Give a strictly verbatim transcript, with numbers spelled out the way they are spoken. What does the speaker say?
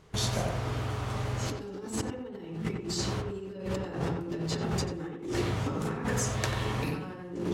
Simon I preach, we looked at um, the chapter nine of Acts, and